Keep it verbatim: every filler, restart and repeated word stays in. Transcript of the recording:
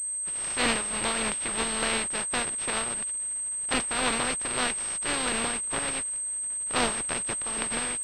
Sin of mine she will lay to her charge, and how am I to lie still in my grave? Oh, I beg your pardon, Mary,